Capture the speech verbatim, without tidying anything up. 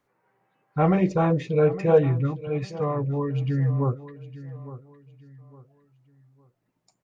How many times should I tell you, don't play Star Wars during work?